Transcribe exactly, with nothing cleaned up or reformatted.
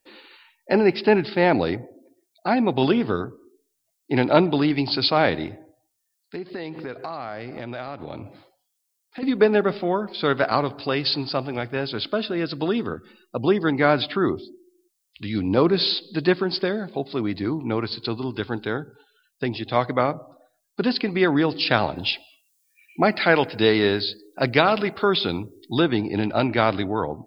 And an extended family, I'm a believer in an unbelieving society. They think that I am the odd one. Have you been there before, sort of out of place in something like this, especially as a believer, a believer in God's truth? Do you notice the difference there? Hopefully we do. Notice it's a little different there, things you talk about. But this can be a real challenge. My title today is A Godly Person Living in an Ungodly World.